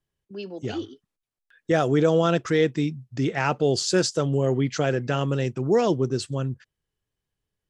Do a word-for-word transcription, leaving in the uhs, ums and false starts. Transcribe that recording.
we will yeah. be. Yeah, we don't want to create the the Apple system where we try to dominate the world with this one